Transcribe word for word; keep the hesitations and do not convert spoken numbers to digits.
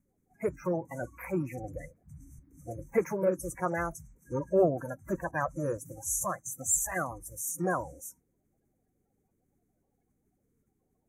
petrol an occasion again. When the petrol motors come out, we're all going to prick up our ears for the sights, the sounds, the smells.